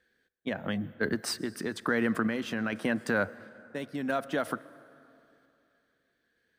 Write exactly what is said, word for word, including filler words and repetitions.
Yeah, I mean, it's it's it's great information, and I can't uh, thank you enough, Jeff, for